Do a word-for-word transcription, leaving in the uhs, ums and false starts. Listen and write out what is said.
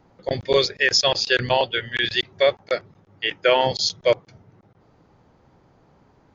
Il compose essentiellement de musique pop et dance pop.